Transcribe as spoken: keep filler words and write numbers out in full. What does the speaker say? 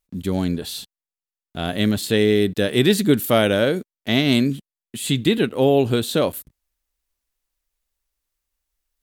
joined us. Uh, Emma said, uh, it is a good photo, and she did it all herself.